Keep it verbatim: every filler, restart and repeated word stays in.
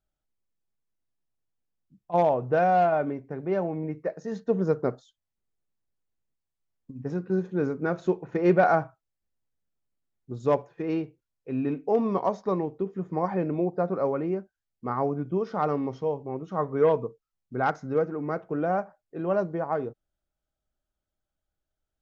اه، ده من التربيه ومن التاسيس الطفل ذات نفسه. من تاسيس الطفل ذات نفسه في ايه بقى؟ بالظبط في ايه؟ اللي الام اصلا والطفل في مراحل النمو بتاعته الاوليه ما عودتوش على النشاط، ما عودتوش على الرياضه. بالعكس دلوقتي الامهات كلها الولد بيعيط.